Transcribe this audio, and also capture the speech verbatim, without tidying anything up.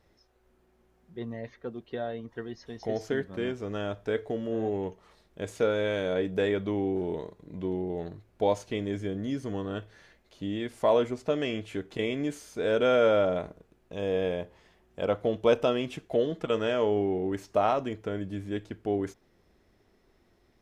benéfica do que a intervenção excessiva. Com certeza, né? né? Até como é. essa é a ideia do, do pós-keynesianismo, né? Que fala justamente, o Keynes era, é, era completamente contra, né, o, o Estado, então ele dizia que, pô, o